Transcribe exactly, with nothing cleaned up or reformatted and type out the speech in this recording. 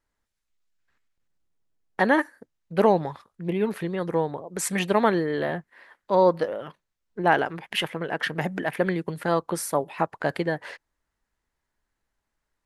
انا دراما، مليون في المية دراما، بس مش دراما ال اه د- لا لا، ما بحبش افلام الاكشن، بحب الافلام اللي يكون فيها قصة وحبكة كده.